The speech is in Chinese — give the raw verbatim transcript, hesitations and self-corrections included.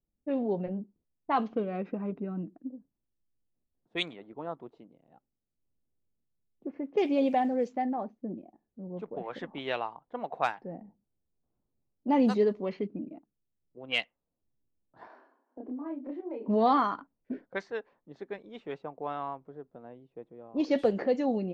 对我们大部分人来说还是比较难的。所以你一共要读几年呀？就是这边一般都是三到四年，如果就博士毕业了，这么快？对。那你觉得博士几年？五年。我的妈呀，不是美国啊！可是你是跟医学相关啊，不是本来医学就要？医学本科就五年